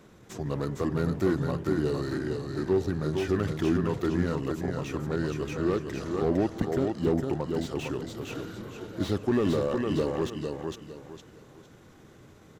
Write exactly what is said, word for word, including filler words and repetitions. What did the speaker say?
fundamentalmente en materia de, de dos dimensiones que hoy no tenían la formación media en la ciudad, que es robótica y automatización. Esa escuela la, la, la, la